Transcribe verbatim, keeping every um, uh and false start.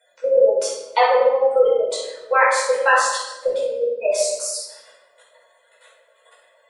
Brilliant, ever more brilliant, wax the fast-footing mists.